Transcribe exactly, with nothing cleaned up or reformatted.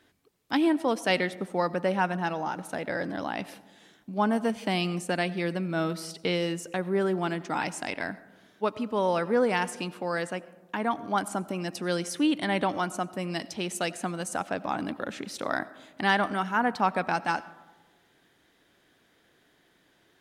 a handful of ciders before, but they haven't had a lot of cider in their life. One of the things that I hear the most is, I really want a dry cider. What people are really asking for is, like, I don't want something that's really sweet, and I don't want something that tastes like some of the stuff I bought in the grocery store. And I don't know how to talk about that.